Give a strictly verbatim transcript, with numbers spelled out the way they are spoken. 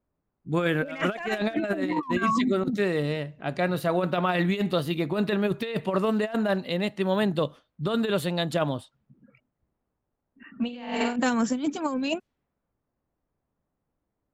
Bueno, la Buenas verdad que dan tardes, ganas de, de irse con ustedes, ¿eh? Acá no se aguanta más el viento, así que cuéntenme ustedes por dónde andan en este momento, dónde los enganchamos. Mira, te contamos, en este momento